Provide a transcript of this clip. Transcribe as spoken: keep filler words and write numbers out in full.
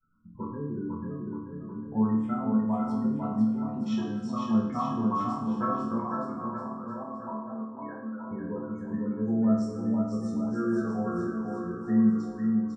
or infallible by some somewhat compromised the rest of the little less than less than superior or things